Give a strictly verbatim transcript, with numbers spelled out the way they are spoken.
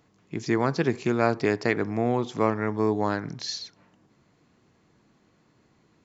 if they wanted to kill us they attack the most vulnerable ones